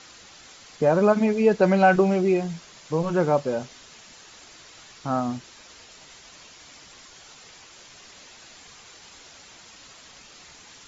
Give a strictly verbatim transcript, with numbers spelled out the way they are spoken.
केरला में भी है, तमिलनाडु में भी है, दोनों जगह पे है। हाँ।